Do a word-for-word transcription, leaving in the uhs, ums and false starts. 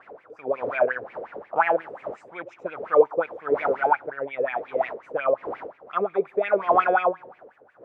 So we will switch to the Pro Quick for that yet. So I'm a big fan of my one.